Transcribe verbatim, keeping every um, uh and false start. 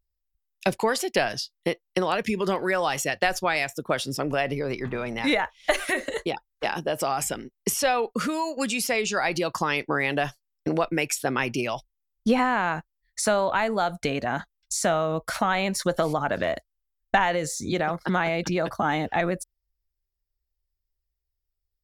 Of course it does. It, and a lot of people don't realize that. That's why I asked the question. So I'm glad to hear that you're doing that. Yeah. yeah. Yeah. That's awesome. So who would you say is your ideal client, Miranda? And what makes them ideal? Yeah. So I love data. So clients with a lot of it. That is, you know, my ideal client. I would